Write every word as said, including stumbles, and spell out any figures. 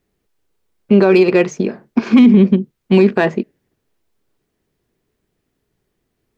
Gabriel García. Muy fácil.